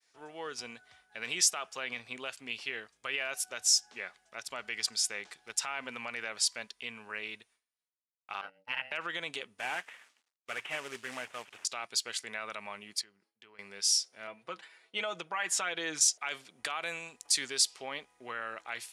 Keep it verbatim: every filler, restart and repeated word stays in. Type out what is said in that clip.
rewards, and and then he stopped playing and he left me here. But yeah, that's that's yeah, that's my biggest mistake. The time and the money that I've spent in raid, uh, I'm never gonna get back. But I can't really bring myself to stop, especially now that I'm on YouTube doing this. Um, but, you know, the bright side is I've gotten to this point where I